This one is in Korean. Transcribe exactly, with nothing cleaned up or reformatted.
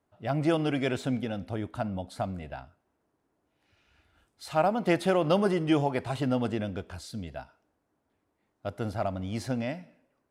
양지원 누리교를 섬기는 도육한 목사입니다. 사람은 대체로 넘어진 유혹에 다시 넘어지는 것 같습니다. 어떤 사람은 이성에,